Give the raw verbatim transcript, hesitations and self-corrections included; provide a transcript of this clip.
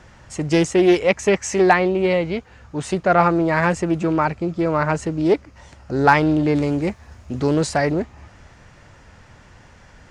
जैसे ये x x line लिए है जी, उसी तरह हम यहाँ से भी जो मार्किंग किए वहाँ से भी एक लाइन ले लेंगे दोनों साइड में।